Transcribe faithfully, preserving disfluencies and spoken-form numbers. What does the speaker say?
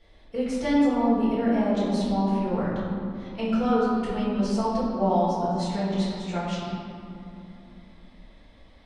It extends along the inner edge of a small fjord, enclosed between basaltic walls of the strangest construction.